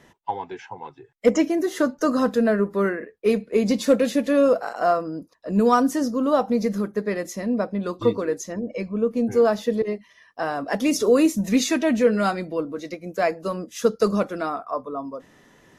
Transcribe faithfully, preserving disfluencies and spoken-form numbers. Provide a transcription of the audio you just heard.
আমাদের সমাজে। এটা কিন্তু সত্য ঘটনার উপর এই এই যে ছোট ছোট নুয়ান্সেস গুলো আপনি যে ধরতে পেরেছেন বা আপনি লক্ষ্য করেছেন, এগুলো কিন্তু আসলে অ্যাটলিস্ট ওই দৃশ্যটার জন্য আমি বলবো যেটা কিন্তু একদম সত্য ঘটনা অবলম্বন।